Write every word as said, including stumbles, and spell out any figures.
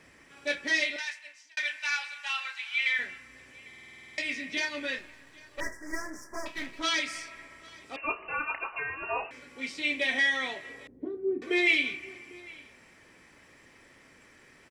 that pay less than seven thousand dollars a year. Ladies and gentlemen, that's the unspoken price of we seem to herald. Come with me.